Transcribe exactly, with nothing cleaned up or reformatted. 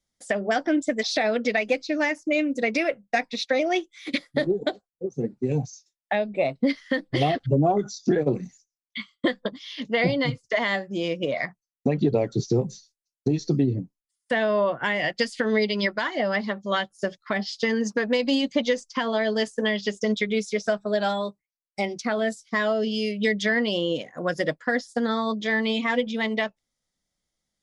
So welcome to the show. Did I get your last name? Did I do it, Doctor Straley? Perfect, yes. Oh, good. Bernard Straley. Very nice to have you here. Thank you, Doctor Stilts. Pleased to be here. So I, just from reading your bio, I have lots of questions, but maybe you could just tell our listeners, just introduce yourself a little and tell us how you, your journey, was it a personal journey? How did you end up